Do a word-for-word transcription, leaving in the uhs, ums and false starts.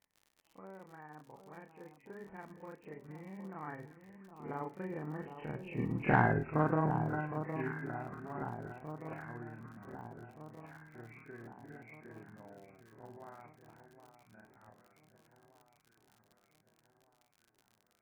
เมื่อมาบอกว่าจะช่วยทำโปรเจกต์นี้หน่อยเราก็ยังไม่ตัดสินใจก็ต้องนั่งคิดแล้วว่าก็ต้องเอาอย่างไรก็ต้องจะเชื่อจะเชื่อโนก็ว่านะครับ